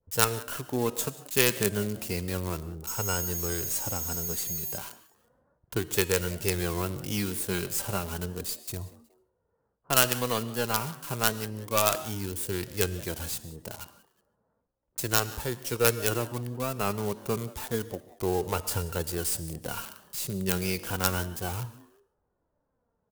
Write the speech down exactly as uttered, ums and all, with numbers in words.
가장 크고 첫째 되는 계명은 하나님을 사랑하는 것입니다. 둘째 되는 계명은 이웃을 사랑하는 것이죠. 하나님은 언제나 하나님과 이웃을 연결하십니다. 지난 팔 주간 여러분과 나누었던 팔복도 마찬가지였습니다. 심령이 가난한 자,